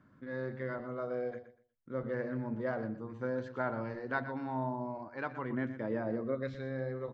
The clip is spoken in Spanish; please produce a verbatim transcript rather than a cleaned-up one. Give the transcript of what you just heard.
que, que ganó la de lo que es el Mundial. Entonces, claro, era como, era por inercia ya. Yo creo que ese Euro